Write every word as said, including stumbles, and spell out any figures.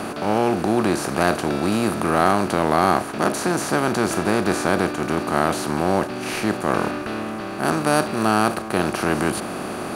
all goodies that we've grown to love. But since seventies they decided to do cars more cheaper, and that not contributes